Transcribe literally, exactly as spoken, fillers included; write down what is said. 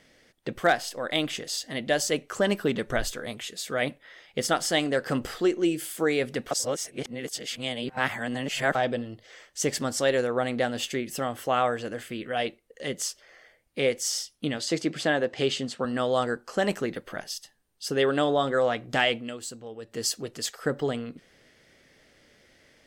depressed or anxious. And it does say clinically depressed or anxious, right? It's not saying they're completely free of depression. And then and six months later, they're running down the street throwing flowers at their feet, right? It's, it's you know, sixty percent of the patients were no longer clinically depressed. So they were no longer like diagnosable with this, with this crippling